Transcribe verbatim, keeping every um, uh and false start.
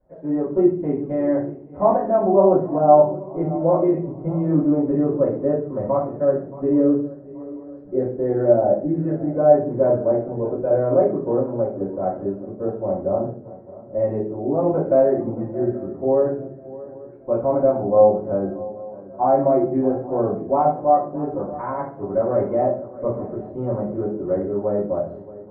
video, please take care. Comment down below as well if you want me to continue doing videos like this for my hockey card videos. If they're uh, easier for you guys, you guys like them a little bit better. I like recording them like this actually. This is the first one I've done. And it's a little bit better, easier to record. But comment down below because I might do this for blast boxes or packs or whatever I get. But for Pristine, I might do it the regular way. But